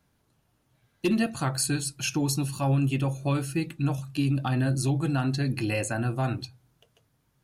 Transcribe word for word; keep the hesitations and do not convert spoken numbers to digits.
In der Praxis stoßen Frauen jedoch häufig noch gegen eine sogenannte gläserne Wand.